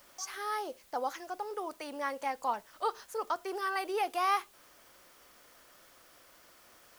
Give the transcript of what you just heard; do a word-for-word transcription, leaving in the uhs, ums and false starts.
ใช่แต่ว่าฉันก็ต้องดูทีมงานแกก่อนเออสรุปเอาทีมงานอะไรดีอะแก